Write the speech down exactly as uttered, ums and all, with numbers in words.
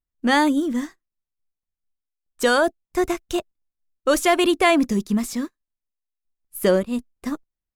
まあいいわ。ちょっとだけおしゃべりタイムといきましょう。それと